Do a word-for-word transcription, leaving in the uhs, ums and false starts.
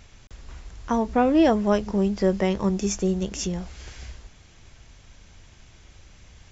I'll probably avoid going to the bank on this day next year